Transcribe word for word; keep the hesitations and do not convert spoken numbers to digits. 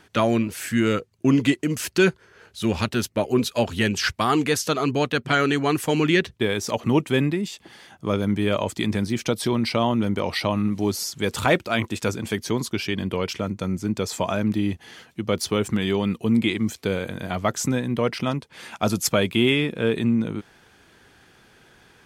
Down für Ungeimpfte. So hat es bei uns auch Jens Spahn gestern an Bord der Pioneer One formuliert. Der ist auch notwendig, weil wenn wir auf die Intensivstationen schauen, wenn wir auch schauen, wo es, wer treibt eigentlich das Infektionsgeschehen in Deutschland, dann sind das vor allem die über zwölf Millionen ungeimpfte Erwachsene in Deutschland. Also zwei G äh, in